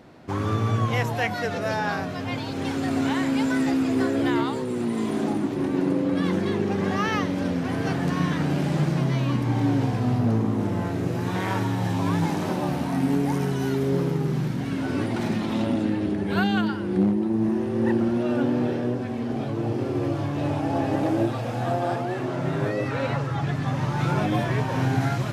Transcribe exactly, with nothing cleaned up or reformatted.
Esta é que dá. Não.